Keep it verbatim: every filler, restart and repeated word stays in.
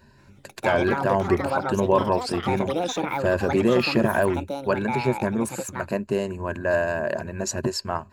لا الجو والله عندك بتاعهم حق، بيبقوا بره حاطينه وسايبينه بره بره احنا وسايبينه. فبيلاقي الشارع ف- قوي، فبيضايق فبناخد الشارع مكان قوي. تاني ولا ولا انت حاجه شايف نعمله في مكان تاني، ولا يعني الناس هتسمع؟